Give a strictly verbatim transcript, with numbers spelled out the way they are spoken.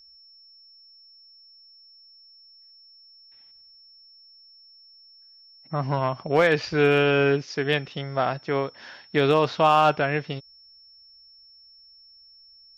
嗯，我也是随便听吧，就有时候刷短视频。